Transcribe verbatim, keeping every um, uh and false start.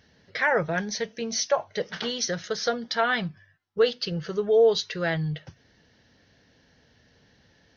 The caravans had been stopped at Giza for some time, waiting for the wars to end.